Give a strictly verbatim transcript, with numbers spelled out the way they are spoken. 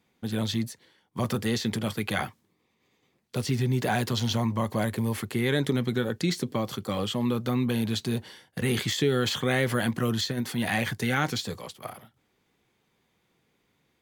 Dat je dan ziet wat dat is. En toen dacht ik, ja, dat ziet er niet uit als een zandbak waar ik in wil verkeren. En toen heb ik dat artiestenpad gekozen. Omdat dan ben je dus de regisseur, schrijver en producent van je eigen theaterstuk als het ware.